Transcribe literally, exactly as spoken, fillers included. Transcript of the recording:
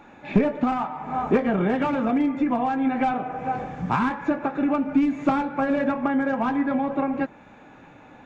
खेत था एक रेगड़ जमीन थी भवानी नगर। आज से तकरीबन तीस साल पहले जब मैं मेरे वालिद मोहतरम के